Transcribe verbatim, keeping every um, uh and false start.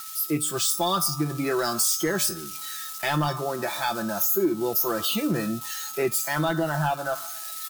its response is going to be around scarcity. Am I going to have enough food? Well, for a human, it's, am I going to have enough